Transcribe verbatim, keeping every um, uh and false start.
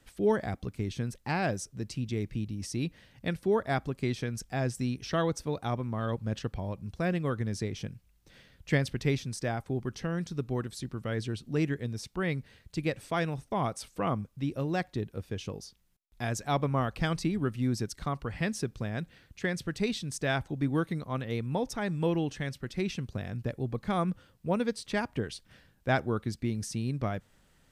four applications as the T J P D C, and four applications as the Charlottesville-Albemarle Metropolitan Planning Organization. Transportation staff will return to the Board of Supervisors later in the spring to get final thoughts from the elected officials. As Albemarle County reviews its comprehensive plan, transportation staff will be working on a multimodal transportation plan that will become one of its chapters. That work is being seen by